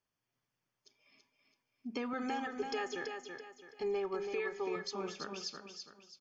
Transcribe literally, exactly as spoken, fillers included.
They were men of the desert, and they were fearful of sorcerers.